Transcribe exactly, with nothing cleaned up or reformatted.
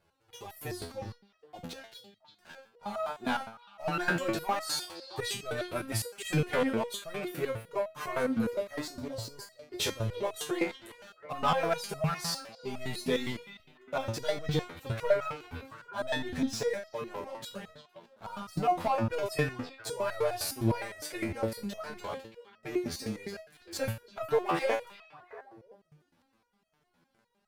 to a physical object. Uh, now, on an Android device, this, uh, this should appear on your lock screen. If you've got Chrome with location wheels, it should be on your lock screen. On an iOS device, you use the uh, Today widget for the Chrome app, and then you can see it on your lock screen. Uh, it's not quite built into iOS the way it's getting built into Android, but you can still use it. So I've got one here.